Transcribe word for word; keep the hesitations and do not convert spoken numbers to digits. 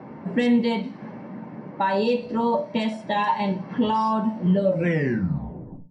Befriended Pietro Testa and Claude Lorraine.